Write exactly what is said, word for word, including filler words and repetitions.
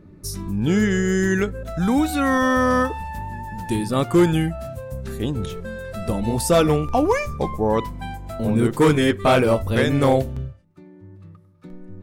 Nul. Loser. Des inconnus. Cringe. Dans mon salon. Ah oui? Awkward. On ne connaît pas leur prénom.